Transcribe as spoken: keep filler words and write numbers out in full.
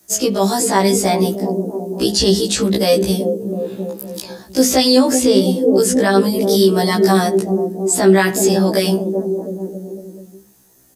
उसके बहुत सारे सैनिक पीछे ही छूट गए थे। तो संयोग से उस ग्रामीण की मुलाकात सम्राट से हो गई।